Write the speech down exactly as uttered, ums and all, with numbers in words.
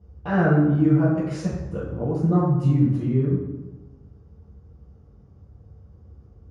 And you have accepted what was not due to you.